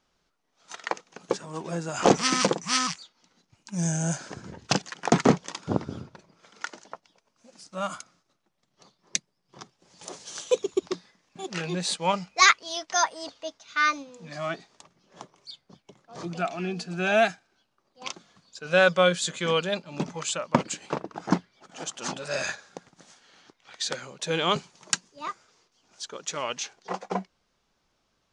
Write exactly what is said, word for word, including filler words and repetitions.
Let's have a look, where's that? Uh, what's that? And then this one. That you got your big hand. Yeah, right. Plug that one into there. Yeah. So they're both secured in, and we'll push that battery just under there. Like so. We'll turn it on. Yeah. It's got a charge.